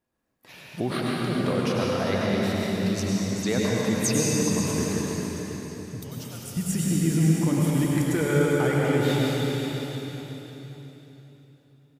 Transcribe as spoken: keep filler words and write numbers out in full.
Wo steht denn Deutschland eigentlich in diesem sehr komplizierten Konflikt? Deutschland sieht sich in diesem Konflikt äh, eigentlich